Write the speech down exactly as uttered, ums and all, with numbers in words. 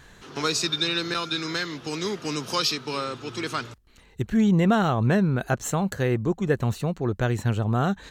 On va essayer de donner le meilleur de nous-mêmes pour nous, pour nos proches et pour, pour tous les fans. Et puis Neymar, même absent, crée beaucoup d'attention pour le Paris Saint-Germain.